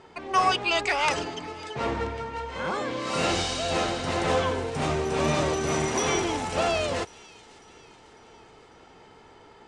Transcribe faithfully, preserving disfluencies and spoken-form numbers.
Nooit lukken!